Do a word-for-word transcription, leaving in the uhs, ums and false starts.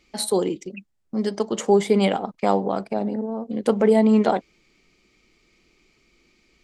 सो रही थी, मुझे तो कुछ होश ही नहीं रहा क्या हुआ क्या नहीं हुआ, मुझे तो बढ़िया नींद आ